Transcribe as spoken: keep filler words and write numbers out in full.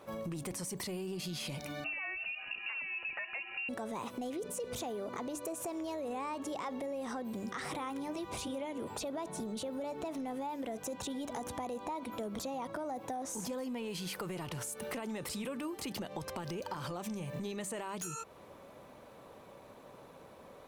Víte, co si přeje Ježíšek? Nejvíc si přeju, abyste se měli rádi a byli hodní a chránili přírodu. Třeba tím, že budete v novém roce třídit odpady tak dobře jako letos. Udělejme Ježíškovi radost. Chraňme přírodu, tříďme odpady a hlavně mějme se rádi.